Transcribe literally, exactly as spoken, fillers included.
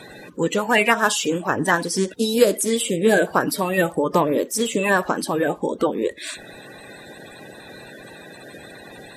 我就会让它循环，这样就是一月咨询月、缓冲月、活动月，咨询月、缓冲月、活动月。